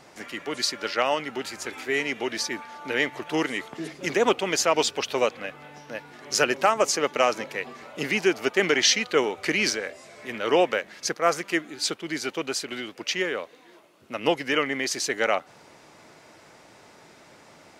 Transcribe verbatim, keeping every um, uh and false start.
nekih bodi si državnih, bodi si cerkvenih, bodi si, ne vem, kulturnih. In dajmo to med sabo spoštovati, ne. ne. Zaletavati se v praznike in videti v tem rešitev krize in narobe. Se prazniki so tudi zato, da se ljudi odpočijejo. Na mnogih delovnih mestih se gara.